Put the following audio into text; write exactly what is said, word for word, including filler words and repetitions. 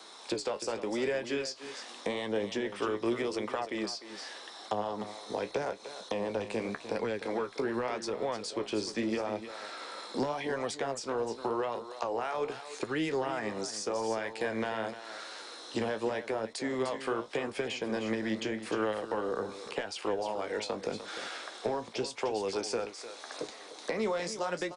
just outside the weed edges, and I jig for bluegills and crappies um, like that. And I can, that way I can work three rods at once, which is the uh, law here in Wisconsin. We're, we're allowed three lines, so I can uh, you know, have like uh, two out for panfish and then maybe jig for uh, or, or cast for a walleye or something, or just troll, as I said. Anyways, a lot of big